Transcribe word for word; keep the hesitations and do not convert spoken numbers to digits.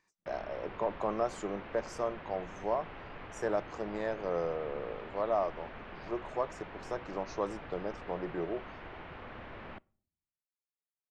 euh, qu'on qu'on a sur une personne qu'on voit, c'est la première. Euh, voilà, donc je crois que c'est pour ça qu'ils ont choisi de te mettre dans les bureaux.